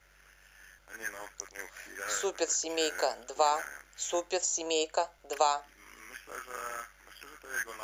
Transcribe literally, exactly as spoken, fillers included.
Супер семейка два. Супер семейка два.